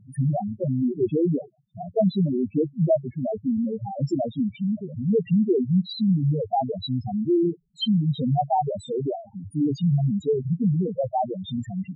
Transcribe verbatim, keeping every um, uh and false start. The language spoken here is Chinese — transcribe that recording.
成长动力我觉得有啊，但是呢，我觉得应该不是来自于美还是来自于苹果，因为苹果已经七年没有发表新产品，因为七年前它发表手表，这个新产品之后一定没有再发表新产品。